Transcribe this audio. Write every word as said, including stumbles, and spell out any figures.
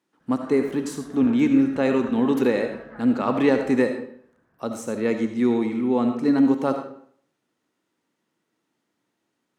ಮತ್ತು ಫ್ರಿಡ್ಜ್ ಸುತ್ತಲೂ ನೀರು ನಿಲ್ತಾ ಇರೋದು ನೋಡಿದ್ರೆ ನಂಗೆ ಗಾಬರಿ ಆಗ್ತಿದೆ. ಅದು ಸರಿಯಾಗಿದೆಯೋ ಇಲ್ವೋ ಅಂತಲೇ ನಂಗೆ ಗೊತ್ತಾಗ